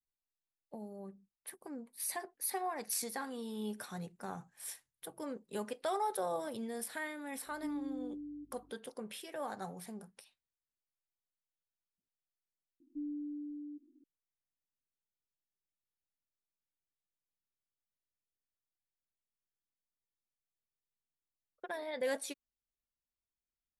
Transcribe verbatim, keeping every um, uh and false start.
어, 조금 사, 생활에 지장이 가니까 조금 여기 떨어져 있는 삶을 사는 것도 조금 필요하다고 생각해. 그래, 내가